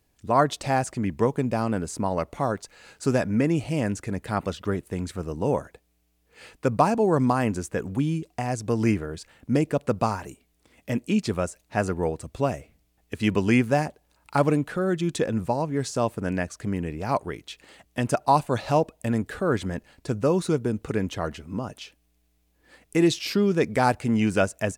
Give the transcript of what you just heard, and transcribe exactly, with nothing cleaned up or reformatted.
Large tasks can be broken down into smaller parts so that many hands can accomplish great things for the Lord. The Bible reminds us that we, as believers, make up the body, and each of us has a role to play. If you believe that, I would encourage you to involve yourself in the next community outreach and to offer help and encouragement to those who have been put in charge of much. It is true that God can use us as